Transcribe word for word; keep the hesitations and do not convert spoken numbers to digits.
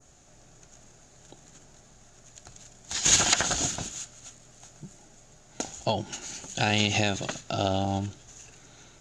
Oh, I have um,